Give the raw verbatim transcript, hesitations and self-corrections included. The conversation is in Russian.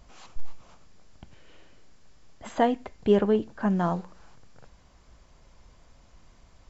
сайт первый канал